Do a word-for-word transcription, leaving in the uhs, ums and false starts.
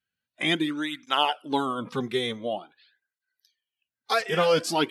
Andy Reid not learn from game one? I, you know, it's like